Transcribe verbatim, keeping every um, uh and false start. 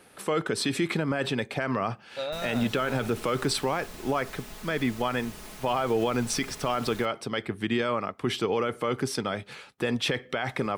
focus. If you can imagine a camera ah. and you don't have the focus right, like maybe one in five or one in six times I go out to make a video and I push the autofocus and I then check back and I